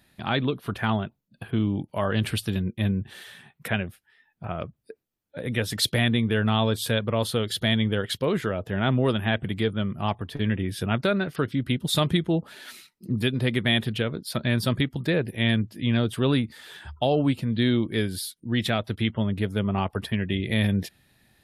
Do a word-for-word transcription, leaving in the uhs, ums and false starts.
I look for talent who are interested in, in kind of, uh, I guess, expanding their knowledge set, but also expanding their exposure out there. And I'm more than happy to give them opportunities. And I've done that for a few people. Some people didn't take advantage of it, and some people did. And, you know, it's really all we can do is reach out to people and give them an opportunity. And